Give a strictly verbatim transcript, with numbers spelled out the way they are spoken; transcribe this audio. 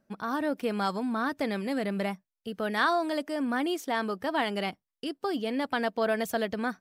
ஆரோக்கியமாவும் மாத்தணும்னு விரும்புறேன். இப்போ நான் உங்களுக்கு மணி ஸ்லாம் புக்க வழங்குறேன். இப்போ என்ன பண்ண போறோம்னு சொல்லட்டுமா?